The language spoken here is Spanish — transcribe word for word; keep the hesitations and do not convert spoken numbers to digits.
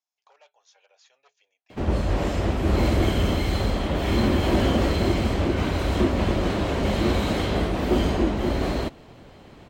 La consagración definitiva.